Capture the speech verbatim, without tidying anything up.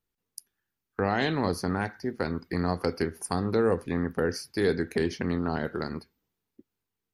Ryan was an active and innovative funder of university education in Ireland.